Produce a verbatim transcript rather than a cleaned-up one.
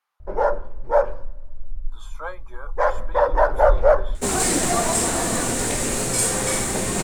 The stranger was speaking of secrets.